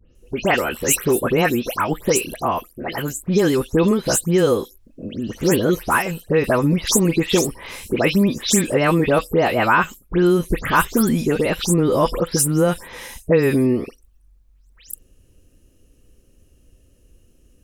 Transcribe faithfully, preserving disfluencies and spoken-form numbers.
Det kan du altså ikke få, og det har vi ikke aftalt om. Men altså, de havde jo summet sig, de havde simpelthen lavet en fejl. Der var miskommunikation. Det var ikke min skyld, at jeg var mødt op der. Jeg var blevet bekræftet i, at jeg skulle møde op, og så videre. Øhm,